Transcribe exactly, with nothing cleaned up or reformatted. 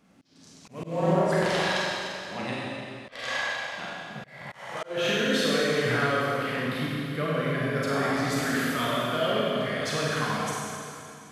One more. One hit. Uh, shooter, so I can have can keep going. I think that's already because he's three. Uh, okay, so in combat.